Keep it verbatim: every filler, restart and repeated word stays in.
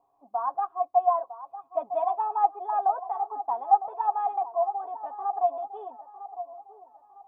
బాగా హట్ అయ్యారు. జనగామ జిల్లాలో తనకు తలనొప్పిగా మారిన కొమ్మూరి ప్రతాప్ రెడ్డికి